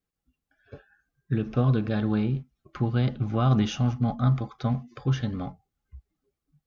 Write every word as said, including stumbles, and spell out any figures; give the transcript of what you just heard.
Le port de Galway pourrait voir des changements importants prochainement.